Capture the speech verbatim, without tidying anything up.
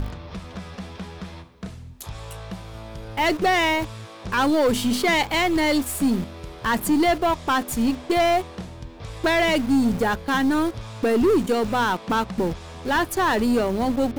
Ẹgbẹ́ àwọn òṣìṣẹ́ N L C àti Labour Party gbé pẹ́rẹ́gì ìjà kaná pẹ̀lú ìjọba àpapọ̀ látàrí ọ̀wọ́n gógó